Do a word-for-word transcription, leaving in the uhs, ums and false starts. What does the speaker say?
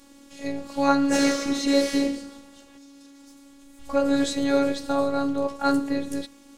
en Juan diecisiete, cuando el Señor está orando antes de